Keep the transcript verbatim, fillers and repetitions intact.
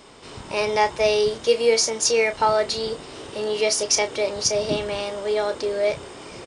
and that they give you a sincere apology and you just accept it and you say, hey man, we all do it.